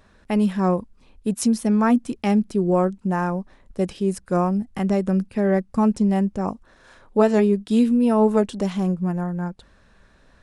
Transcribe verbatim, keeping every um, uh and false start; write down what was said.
Anyhow, it seems a mighty empty world now that he is gone, and I don't care a continental whether you give me over to the hangman or not.